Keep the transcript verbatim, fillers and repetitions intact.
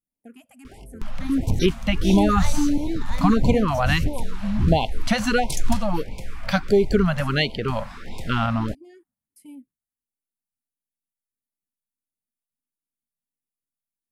行ってきます。この車はね、まあテスラほどかっこいい車ではないけど、あの